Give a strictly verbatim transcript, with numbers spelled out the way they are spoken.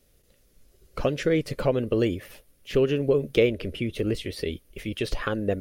Contrary to common belief, children won't gain computer literacy if you just hand them